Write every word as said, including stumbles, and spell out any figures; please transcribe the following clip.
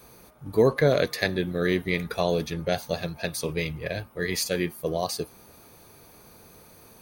Gorka attended Moravian College in Bethlehem, Pennsylvania, where he studied philosophy.